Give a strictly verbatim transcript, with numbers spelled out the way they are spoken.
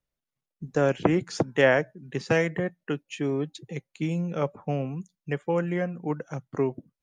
The Riksdag decided to choose a king of whom Napoleon would approve.